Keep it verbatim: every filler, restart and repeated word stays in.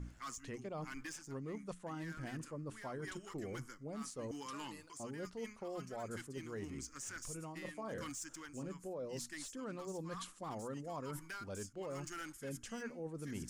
Take it up, remove the frying pan from the fire to cool. When soaked, a little cold water for the gravy. Put it on the fire. When it boils, stir in a little mixed flour and water, let it boil, then turn it over the meat.